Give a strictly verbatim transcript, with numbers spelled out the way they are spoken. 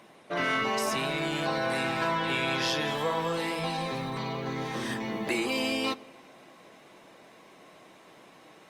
Сильный и живой.